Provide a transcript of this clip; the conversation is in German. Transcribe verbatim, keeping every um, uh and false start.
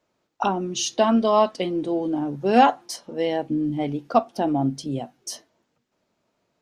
Am Standort in Donauwörth werden Helikopter montiert.